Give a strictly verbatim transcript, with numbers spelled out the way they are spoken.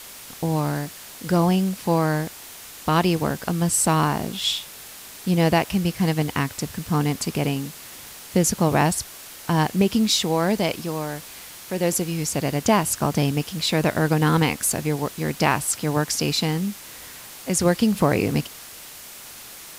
or going for body work, a massage. You know, that can be kind of an active component to getting physical rest. Uh, making sure that you're, for those of you who sit at a desk all day, making sure the ergonomics of your your desk, your workstation, is working for you. Make,